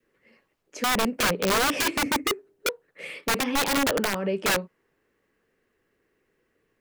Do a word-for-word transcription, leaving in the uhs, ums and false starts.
Chưa đến tuổi ế. Người ta hay ăn đậu đỏ để, kiểu